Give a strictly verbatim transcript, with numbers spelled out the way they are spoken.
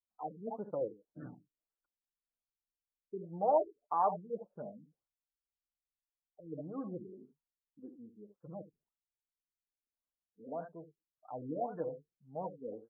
are necessary. The most obvious things are usually the easiest to make. You want to, I know that most days